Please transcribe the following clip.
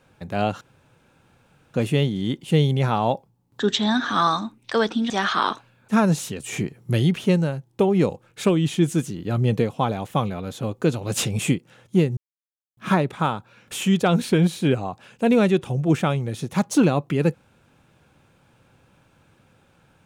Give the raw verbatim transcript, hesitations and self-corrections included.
的何宣仪，宣仪你好。主持人好，各位听众大家好。他的写去每一篇呢，都有兽医师自己要面对化疗放疗的时候各种的情绪，厌、害怕、虚张声势哈。那另外就同步上映的是他治疗别的